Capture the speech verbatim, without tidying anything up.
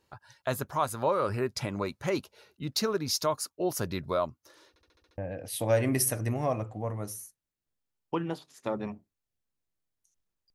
As the price of oil hit a ten-week peak, utility stocks also did well. آه، الصغيرين بيستخدموها ولا الكبار بس؟ كل الناس بتستخدمه.